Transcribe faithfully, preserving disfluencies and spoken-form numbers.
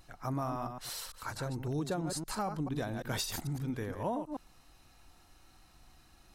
아마 가장 노장 스타분들이 아닐까 싶은데요.